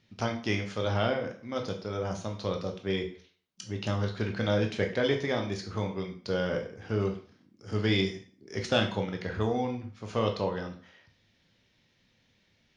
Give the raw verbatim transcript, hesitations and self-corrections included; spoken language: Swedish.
tanke inför det här mötet eller det här samtalet att vi vi kanske skulle kunna utveckla lite grann diskussion runt eh, hur, hur vi extern kommunikation för företagen